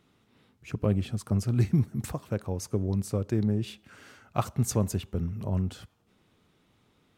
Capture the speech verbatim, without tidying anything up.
Ich habe eigentlich das ganze Leben im Fachwerkhaus gewohnt, seitdem ich achtundzwanzig bin. Und